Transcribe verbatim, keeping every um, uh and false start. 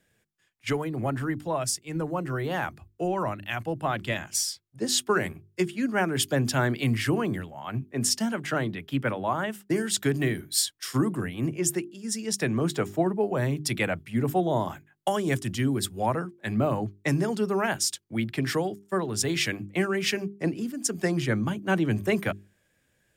Join Wondery Plus in the Wondery app or on Apple Podcasts. This spring, if you'd rather spend time enjoying your lawn instead of trying to keep it alive, there's good news. TruGreen is the easiest and most affordable way to get a beautiful lawn. All you have to do is water and mow, and they'll do the rest. Weed control, fertilization, aeration, and even some things you might not even think of.